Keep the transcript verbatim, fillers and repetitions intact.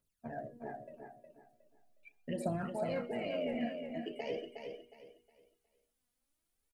Pero son apoyos de...